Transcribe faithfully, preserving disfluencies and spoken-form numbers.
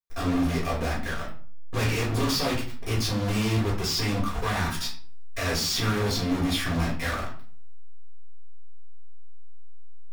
movie of that era. Like, it looks like it's made with the same craft as serials and movies from that era.